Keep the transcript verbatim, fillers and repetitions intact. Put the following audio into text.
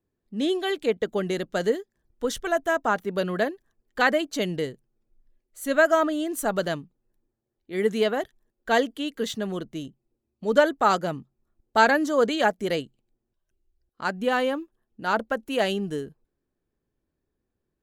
நீங்கள் கேட்டுக்கொண்டிருப்பது புஷ்பலதா பார்த்திபனுடன் கதை செண்டு. சிவகாமியின் சபதம். எழுதியவர் கல்கி கிருஷ்ணமூர்த்தி. முதல் பாகம். பரஞ்சோதி யாத்திரை. அத்தியாயம் நாற்பத்தி ஐந்து.